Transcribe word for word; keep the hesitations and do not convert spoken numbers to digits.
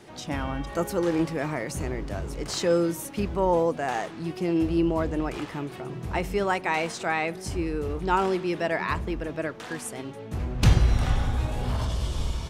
challenge. That's what Living to a Higher Standard does. It shows people that you can be more than what you come from. I feel like I strive to not only be a better athlete, but a better person.